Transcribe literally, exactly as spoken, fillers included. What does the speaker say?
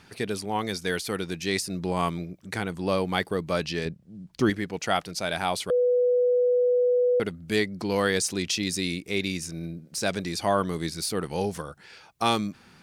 As long as they're sort of the Jason Blum kind of low micro budget, three people trapped inside a house, sort of big, gloriously cheesy eighties and seventies horror movies is sort of over. Um,